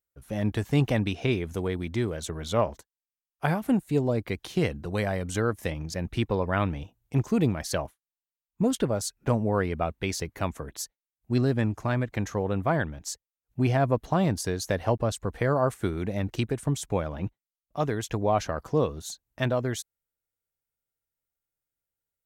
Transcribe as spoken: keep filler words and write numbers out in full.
and to think and behave the way we do as a result. I often feel like a kid the way I observe things and people around me, including myself. Most of us don't worry about basic comforts. We live in climate-controlled environments. We have appliances that help us prepare our food and keep it from spoiling, others to wash our clothes, and others